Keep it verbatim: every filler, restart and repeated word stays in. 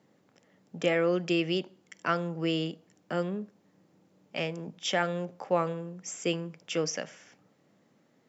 Darryl David Ang Wei Neng and Chan Khun Sing Joseph